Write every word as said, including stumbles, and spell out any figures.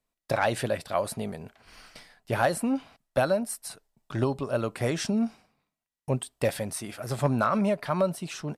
drei vielleicht rausnehmen. Die heißen Balanced, Global Allocation und Defensive. Also vom Namen her kann man sich schon